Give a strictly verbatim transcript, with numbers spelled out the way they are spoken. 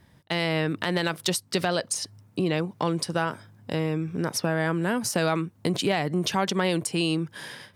Um, and then I've just developed, you know, onto that. Um, and that's where I am now. So I'm, in, yeah, in charge of my own team.